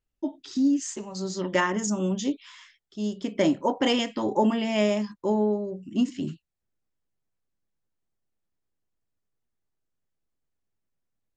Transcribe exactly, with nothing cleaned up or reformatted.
pouquíssimos os lugares onde que, que tem ou preto, ou mulher, ou enfim.